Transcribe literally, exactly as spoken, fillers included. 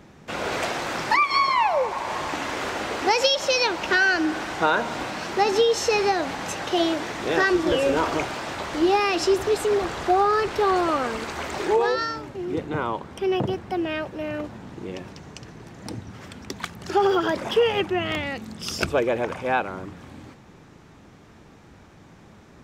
Lizzie should have come. Huh? Lizzie should have came yeah, come here. Out, huh? Yeah, she's missing the bottom. Whoa! Getting out. Can I get them out now? Yeah. Oh, tree branch. That's why you gotta have a hat on.